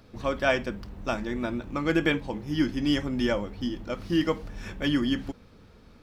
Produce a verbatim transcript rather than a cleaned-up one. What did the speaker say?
เข้าใจแต่หลังจากนั้นมันก็จะเป็นผมที่อยู่ที่นี่คนเดียวอะพี่แล้วพี่ก็ไปอยู่ญี่ปุ่น